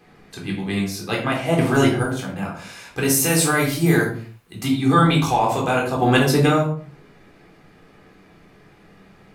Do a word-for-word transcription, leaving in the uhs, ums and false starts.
to people being, like, my head really hurts right now. But it says right here, did you hear me cough about a couple minutes ago?